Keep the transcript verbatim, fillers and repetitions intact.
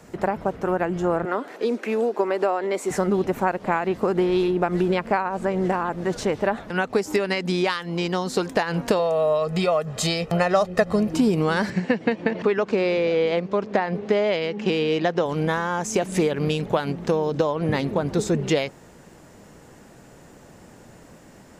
tre quattro ore al giorno. In più, come donne, si sono dovute far carico dei bambini a casa, in D A D, eccetera. È una questione di anni, non soltanto di oggi. Una lotta continua. Quello che è importante è che la donna si affermi in quanto donna, in quanto soggetto.